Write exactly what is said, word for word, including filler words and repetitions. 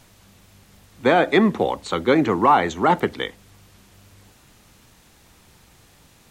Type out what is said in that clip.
Their imports are going to rise rapidly.